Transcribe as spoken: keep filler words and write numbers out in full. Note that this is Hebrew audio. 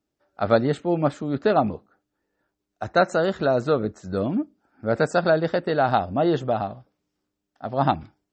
אבל יש פה משהו יותר עמוק. אתה צריך לעזוב את סדום, ואתה צריך ללכת אל ההר. מה יש בהר? אברהם.